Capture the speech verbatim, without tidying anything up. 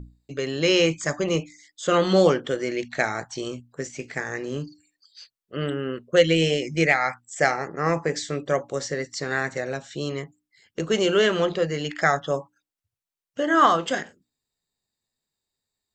di bellezza, quindi sono molto delicati questi cani. Mm, quelli di razza, no? Perché sono troppo selezionati alla fine. E quindi lui è molto delicato. Però, cioè,